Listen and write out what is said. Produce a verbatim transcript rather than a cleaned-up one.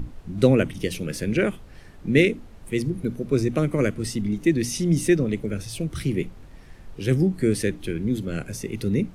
dans l'application Messenger, mais Facebook ne proposait pas encore la possibilité de s'immiscer dans les conversations privées. J'avoue que cette news m'a assez étonné,